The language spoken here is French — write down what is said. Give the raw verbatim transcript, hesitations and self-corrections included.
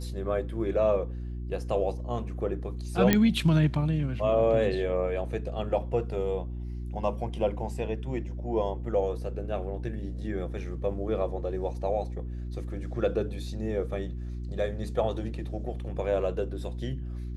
cinéma et tout. Et là, il euh, y a Star Wars un, du coup, à l'époque, qui sort. Ah, mais oui, tu m'en avais parlé. Ouais, je ah, ouais, et, euh, et en fait, un de leurs potes, euh, on apprend qu'il a le cancer et tout. Et du coup, un peu leur, sa dernière volonté, lui, il dit euh, en fait, je veux pas mourir avant d'aller voir Star Wars, tu vois. Sauf que du coup, la date du ciné, enfin, il, il a une espérance de vie qui est trop courte comparée à la date de sortie.